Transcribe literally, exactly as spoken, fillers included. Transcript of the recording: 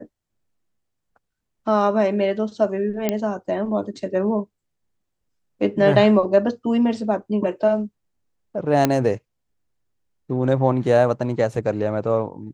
हाँ भाई, मेरे दोस्त अभी भी मेरे साथ हैं, बहुत अच्छे थे वो। इतना रह, टाइम हो गया, बस तू ही मेरे से बात नहीं करता। रहने दे। तूने फोन किया है, पता नहीं कैसे कर लिया, मैं तो